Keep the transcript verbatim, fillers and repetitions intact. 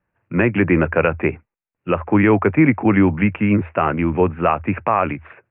Ne glede na karate. Lahko je v katerikoli obliki in stanju od zlatih palic,